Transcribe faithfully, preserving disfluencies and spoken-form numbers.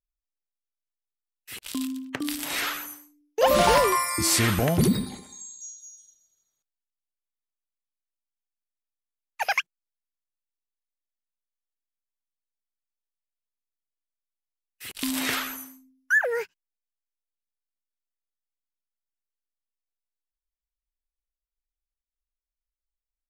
C'est bon?